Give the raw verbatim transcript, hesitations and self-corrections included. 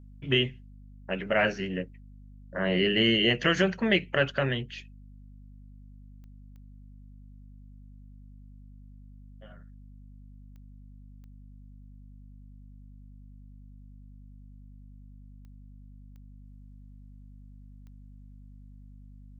B, lá de Brasília. Aí ele entrou junto comigo praticamente.